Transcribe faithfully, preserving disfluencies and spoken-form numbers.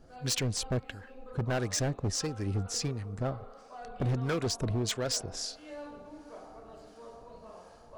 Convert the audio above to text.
Mister Inspector could not exactly say that he had seen him go, but had noticed that he was restless.